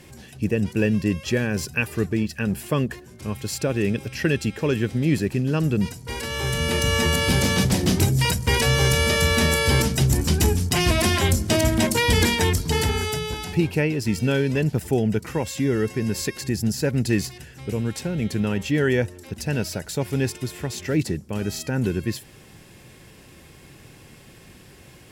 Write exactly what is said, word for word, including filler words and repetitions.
He then blended jazz, Afrobeat and funk after studying at the Trinity College of Music in London. P K, as he's known, then performed across Europe in the sixties and seventies, but on returning to Nigeria, the tenor saxophonist was frustrated by the standard of his